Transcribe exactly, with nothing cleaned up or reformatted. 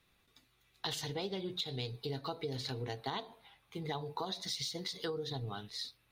El servei d'allotjament i de còpia de seguretat tindrà un cost de sis-cents euros anuals.